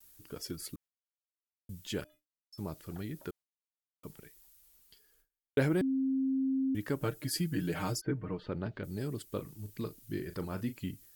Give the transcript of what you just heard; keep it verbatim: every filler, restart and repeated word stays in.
का सिलसिला जारी समाप्त फरमाइए खबरें। रहबरे अमेरिका पर किसी भी लिहाज से भरोसा न करने और उस पर मुतलक बेएतमादी की